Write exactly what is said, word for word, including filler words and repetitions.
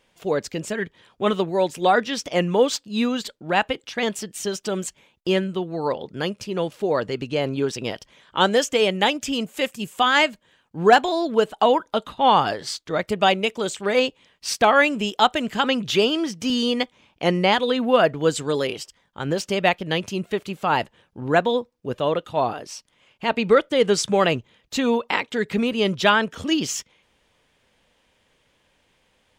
for. It's considered one of the world's largest and most used rapid transit systems in the world. nineteen oh four, they began using it. On this day in nineteen fifty-five, Rebel Without a Cause, directed by Nicholas Ray, starring the up-and-coming James Dean and Natalie Wood, was released. On this day back in nineteen fifty-five, Rebel Without a Cause. Happy birthday this morning to actor-comedian John Cleese.